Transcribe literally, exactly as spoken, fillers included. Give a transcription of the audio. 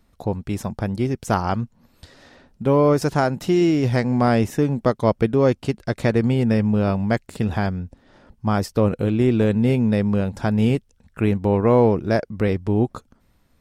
คมปีสองพันยี่สิบสามโดยสถานที่แห่งใหม่ซึ่งประกอบไปด้วย Kids Academy ในเมือง Mackinham Milestone Early Learning ในเมือง Thanet Greenboro และ Braybrook